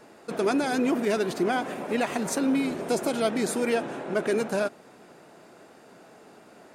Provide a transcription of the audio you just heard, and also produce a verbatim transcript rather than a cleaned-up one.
أتمنى أن يفضي هذا الاجتماع إلى حل سلمي تسترجع به سوريا مكانتها.